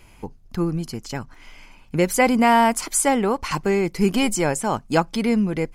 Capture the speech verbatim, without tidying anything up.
도움이 되죠. 맵쌀이나 찹쌀로 밥을 되게 지어서 엿기름 물에